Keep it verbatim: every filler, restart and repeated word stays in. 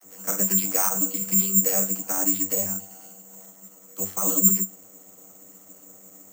Cabeça de gado que cria em dez hectares de terra. Tô falando de